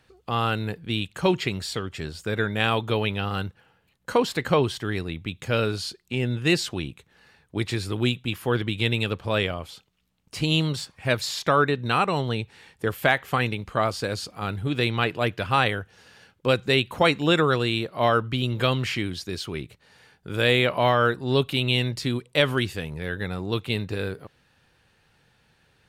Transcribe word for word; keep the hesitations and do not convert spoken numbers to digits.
on the coaching searches that are now going on coast to coast, really, because in this week, which is the week before the beginning of the playoffs, teams have started not only their fact-finding process on who they might like to hire, but they quite literally are being gumshoes this week. They are looking into everything. They're going to look into